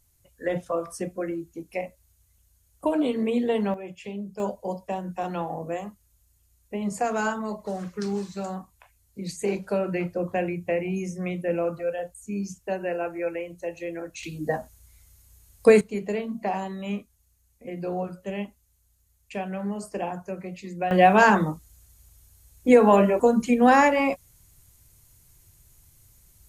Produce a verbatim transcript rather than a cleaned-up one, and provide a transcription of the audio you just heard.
le forze politiche. Con il millenovecentottantanove pensavamo concluso il secolo dei totalitarismi, dell'odio razzista, della violenza genocida. Questi trent'anni ed oltre ci hanno mostrato che ci sbagliavamo. Io voglio continuare